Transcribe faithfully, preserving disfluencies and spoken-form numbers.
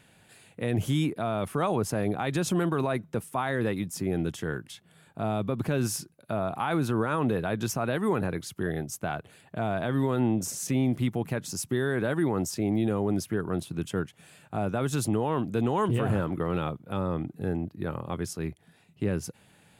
And he, uh, Pharrell was saying, I just remember like the fire that you'd see in the church. Uh, but because uh, I was around it, I just thought everyone had experienced that. Uh, everyone's seen people catch the Spirit. Everyone's seen, you know, when the Spirit runs through the church. Uh, that was just norm, the norm yeah. for him growing up. Um, and, you know, obviously he has